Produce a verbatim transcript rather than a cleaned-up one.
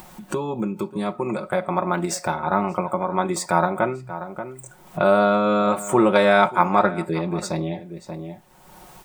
itu bentuknya pun nggak kayak kamar mandi sekarang. Kalau kamar mandi sekarang kan sekarang kan uh, full kayak kamar gitu ya biasanya biasanya